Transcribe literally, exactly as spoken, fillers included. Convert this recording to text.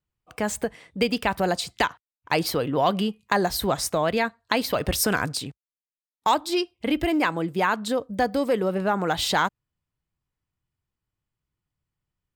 podcast dedicato alla città, ai suoi luoghi, alla sua storia, ai suoi personaggi. Oggi riprendiamo il viaggio da dove lo avevamo lasciato